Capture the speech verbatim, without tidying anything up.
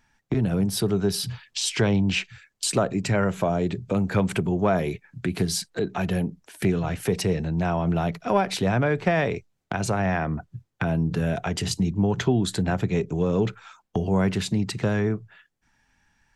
you know, in sort of this strange, slightly terrified, uncomfortable way, because I don't feel I fit in. And now I'm like, oh, actually, I'm okay as I am. And uh, I just need more tools to navigate the world, or I just need to go